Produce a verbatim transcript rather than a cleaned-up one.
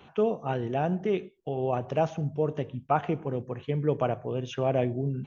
adelante o atrás un portaequipaje, por, por ejemplo, para poder llevar algún,